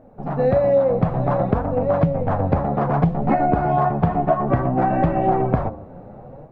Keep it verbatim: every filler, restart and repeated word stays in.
Today, today, today.